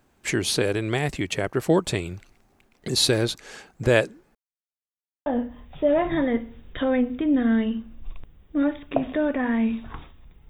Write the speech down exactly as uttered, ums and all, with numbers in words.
Scripture said in Matthew chapter fourteen, it says that seven hundred twenty-nine Most Kitto died.